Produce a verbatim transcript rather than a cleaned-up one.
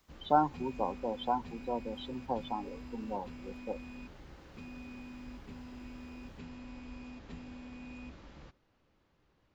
珊瑚藻在珊瑚礁的生态上有重要角色。